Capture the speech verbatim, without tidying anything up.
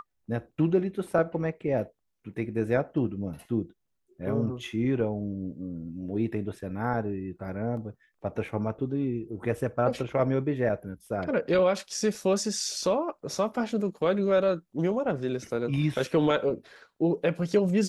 né? Tudo ali tu sabe como é que é. Tu tem que desenhar tudo, mano, tudo. É um Uhum. tiro, é um, um, um item do cenário e caramba, pra transformar tudo em, o que é separado, transformar em objeto, né? Tu sabe? Cara, eu acho que se fosse só, só a parte do código era mil maravilhas, tá ligado? Acho Isso. que eu, ma- o, é porque o, vis,